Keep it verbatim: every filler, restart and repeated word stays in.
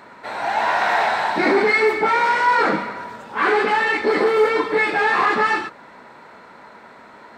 কিছুদিন পর আমাদের কিছু লোককে তারা হঠাৎ